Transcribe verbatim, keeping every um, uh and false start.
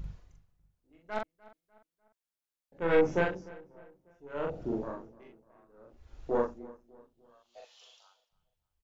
Operations here to was